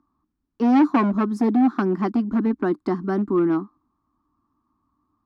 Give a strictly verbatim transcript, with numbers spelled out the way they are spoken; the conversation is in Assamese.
এয়া সম্ভৱ যদিও সাংঘাতিকভাৱে প্ৰত্যাহ্বানপূৰ্ণ।